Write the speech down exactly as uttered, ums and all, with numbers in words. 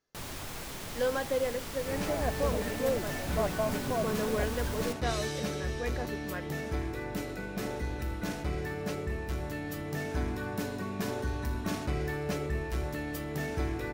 Los materiales presentes cuando fueron depositados en una cuenca submarina.